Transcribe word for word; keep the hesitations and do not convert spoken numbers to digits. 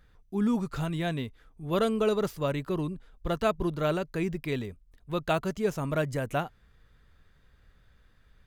उलुघ खान याने वरंगळवर स्वारी करून प्रतापरुद्राला कैद केले व काकतीय साम्राज्याचा.